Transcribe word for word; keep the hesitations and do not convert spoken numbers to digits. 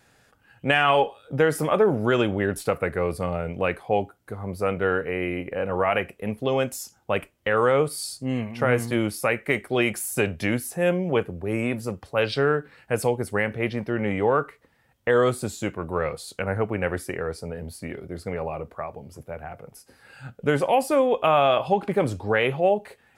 Now, there's some other really weird stuff that goes on, like Hulk comes under a an erotic influence, like Eros mm-hmm. tries to psychically seduce him with waves of pleasure as Hulk is rampaging through New York. Eros is super gross, and I hope we never see Eros in the M C U. There's going to be a lot of problems if that happens. There's also, uh, Hulk becomes Grey Hulk,